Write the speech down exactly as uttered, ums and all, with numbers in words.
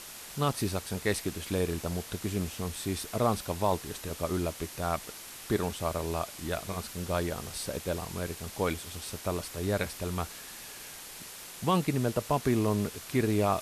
Natsi-Saksan keskitysleiriltä, mutta kysymys on siis Ranskan valtiosta, joka ylläpitää Pirunsaarella ja Ranskan Guyanassa, Etelä-Amerikan koillisosassa tällaista järjestelmää. Vanki nimeltä Papillon kirja